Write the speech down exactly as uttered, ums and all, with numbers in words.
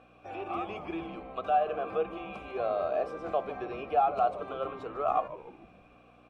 really grill you, मतलब I remember कि ऐसे ऐसे टॉपिक दे देंगे कि आप लाजपत नगर में चल रहे हो, आप